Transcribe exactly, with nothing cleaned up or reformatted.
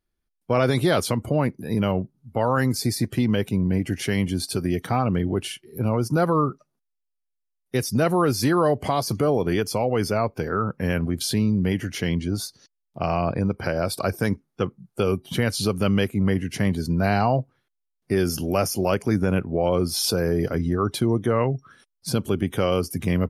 But I think, yeah, at some point, you know, barring C C P making major changes to the economy, which, you know, is never, it's never a zero possibility. It's always out there. And we've seen major changes uh, in the past. I think the, the chances of them making major changes now is less likely than it was, say, a year or two ago, simply because the game of